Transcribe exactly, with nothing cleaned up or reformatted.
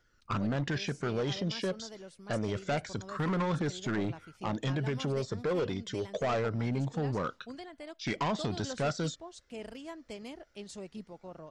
on mentorship relationships and the effects of criminal history on individuals' ability to acquire meaningful work. She also discusses